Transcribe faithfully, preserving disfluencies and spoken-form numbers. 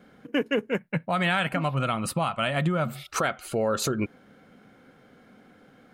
Well, I mean, I had to come up with it on the spot, but I, I do have prep for certain